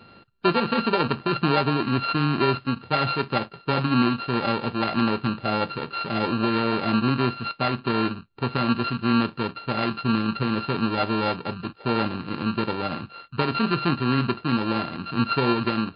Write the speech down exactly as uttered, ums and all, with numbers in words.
So then, first of all, at the personal level, what you're seeing is the classic uh, clubby nature of, of Latin American politics, uh, where um, leaders, despite their profound disagreement, uh, try to maintain a certain level of, of decorum and, and get along. But it's interesting to read between the lines. And so, again,